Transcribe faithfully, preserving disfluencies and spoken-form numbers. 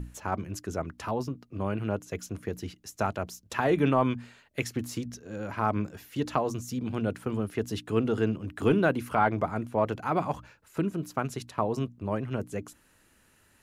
Es haben insgesamt eintausendneunhundertsechsundvierzig Startups teilgenommen. Explizit äh, haben viertausendsiebenhundertfünfundvierzig Gründerinnen und Gründer die Fragen beantwortet, aber auch fünfundzwanzigtausendneunhundertsechs